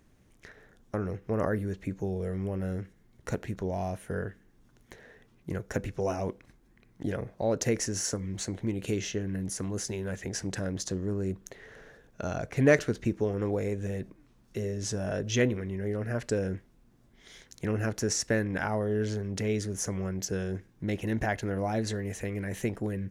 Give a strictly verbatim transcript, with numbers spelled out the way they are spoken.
I don't know, want to argue with people or want to cut people off or, you know, cut people out. You know, all it takes is some, some communication and some listening, I think, sometimes to really uh, connect with people in a way that is uh, genuine. You know, you don't have to, you don't have to spend hours and days with someone to make an impact in their lives or anything. And I think when